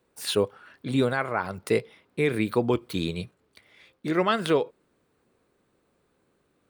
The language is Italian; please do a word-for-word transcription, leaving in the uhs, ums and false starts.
l'io narrante Enrico Bottini. Il romanzo